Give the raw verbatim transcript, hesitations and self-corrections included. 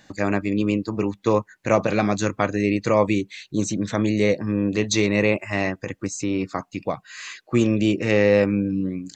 che è un avvenimento brutto, però per la maggior parte dei ritrovi in, si- in famiglie mh, del genere è per questi fatti qua. Quindi ehm,